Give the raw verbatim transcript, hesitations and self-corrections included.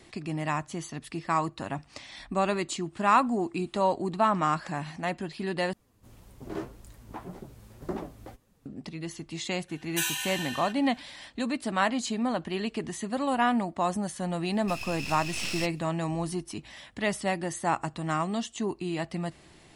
generacije srpskih autora, boraveći u Pragu i to u dva maha, najpre od hiljadu devetsto trideset šeste i trideset sedme godine, Ljubica Marić je imala prilike da se vrlo rano upozna sa novinama koje je dvadeseti vek doneo muzici, pre svega sa atonalnošću i atematičnošću.